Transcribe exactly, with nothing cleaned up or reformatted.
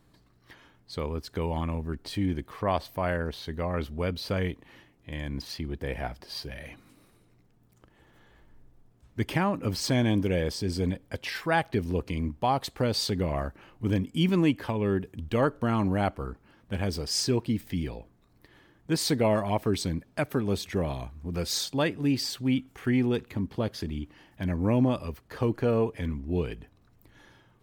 So let's go on over to the Crossfire Cigars website and see what they have to say. The Count of San Andres is an attractive-looking box-pressed cigar with an evenly colored dark brown wrapper that has a silky feel. This cigar offers an effortless draw with a slightly sweet pre-lit complexity and aroma of cocoa and wood.